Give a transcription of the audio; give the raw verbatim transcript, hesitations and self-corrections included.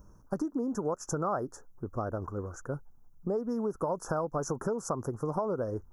"I did mean to watch tonight," replied Uncle Eroshka. "Maybe, with God's help, I shall kill something for the holiday.